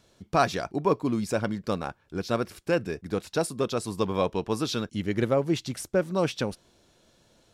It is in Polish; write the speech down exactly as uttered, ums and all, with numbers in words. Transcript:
Pazia u boku Lewisa Hamiltona, lecz nawet wtedy, gdy od czasu do czasu zdobywał pole position i wygrywał wyścig, z pewnością